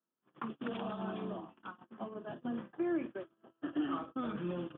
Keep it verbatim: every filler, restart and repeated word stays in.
Oh, that was very good.